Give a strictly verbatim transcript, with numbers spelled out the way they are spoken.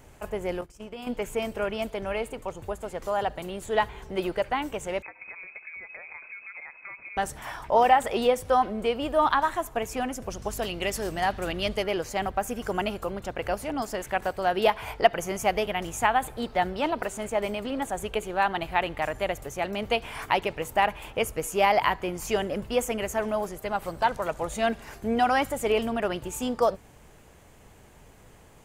partes del occidente, centro, oriente, noreste y por supuesto hacia toda la península de Yucatán, que se ve horas, y esto debido a bajas presiones y por supuesto al ingreso de humedad proveniente del Océano Pacífico. Maneje con mucha precaución, no se descarta todavía la presencia de granizadas y también la presencia de neblinas, así que si va a manejar en carretera especialmente hay que prestar especial atención. Empieza a ingresar un nuevo sistema frontal por la porción noroeste, sería el número veinticinco.